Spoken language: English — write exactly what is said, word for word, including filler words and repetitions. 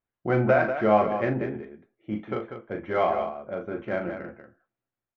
When that job ended, he took a job as a janitor.